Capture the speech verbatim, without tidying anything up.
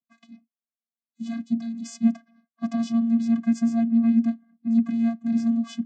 Яркий принесет, отраженный в зеркальце заднего вида, неприятно резанувший.